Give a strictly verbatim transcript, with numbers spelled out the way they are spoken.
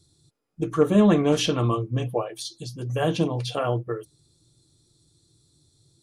The prevailing notion among midwives is that vaginal childbirth